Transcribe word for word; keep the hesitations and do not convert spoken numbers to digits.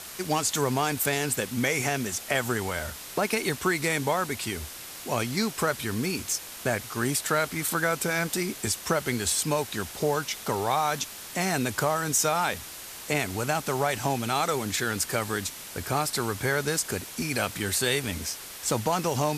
It wants to remind fans that mayhem is everywhere, like at your pregame barbecue. While you prep your meats, that grease trap you forgot to empty is prepping to smoke your porch, garage, and the car inside. And without the right home and auto insurance coverage, the cost to repair this could eat up your savings. So bundle home